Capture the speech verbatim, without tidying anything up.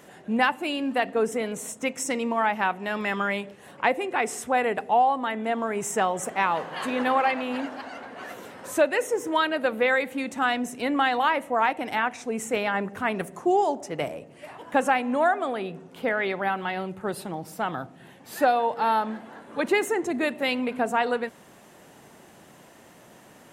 Nothing that goes in sticks anymore. I have no memory. I think I sweated all my memory cells out. Do you know what I mean? So this is one of the very few times in my life where I can actually say I'm kind of cool today, because I normally carry around my own personal summer. So, um, which isn't a good thing, because I live in